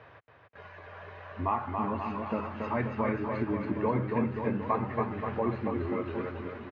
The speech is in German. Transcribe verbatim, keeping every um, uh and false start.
Magnus, das zeitweise zu den bedeutendsten Bankern Preußen gehörte.